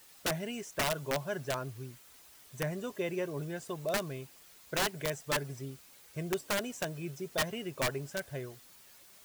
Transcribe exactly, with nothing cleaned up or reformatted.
पहिरीं स्टार गौहर जान हुई, जंहिं जो कैरियर उणिवीह सौ ॿ में फ्रेड गैसबर्ग जी हिंदुस्तानी संगीत जी पहिरीं रिकॉर्डिंग सां ठहियो।